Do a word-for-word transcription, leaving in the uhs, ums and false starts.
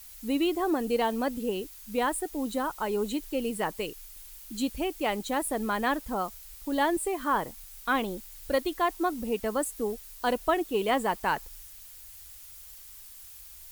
विविध मंदिरांमध्ये व्यासपूजा आयोजित केली जाते, जिथे त्यांच्या सन्मानार्थ फुलांचे हार आणि प्रतिकात्मक भेटवस्तू अर्पण केल्या जातात.